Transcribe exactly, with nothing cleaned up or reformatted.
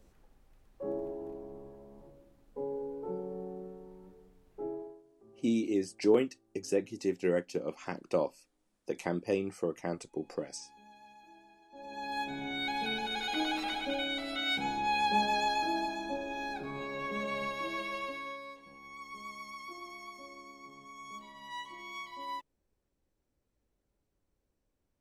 He is Joint Executive Director of Hacked Off, the Campaign for Accountable Press.